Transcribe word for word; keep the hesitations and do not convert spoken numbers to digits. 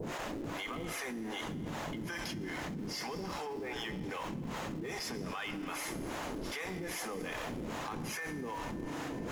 にばんせんに伊豆急下田方面行きの電車が参ります。危険ですので白線の